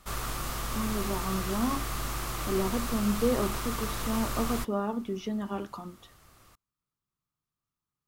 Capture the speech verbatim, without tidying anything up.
En les arrangeant, elle répondait aux précautions oratoires du général Comte.